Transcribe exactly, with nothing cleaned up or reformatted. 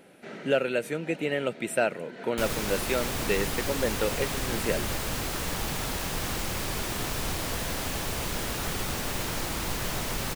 La relación que tienen los Pizarro con la fundación de este convento es esencial.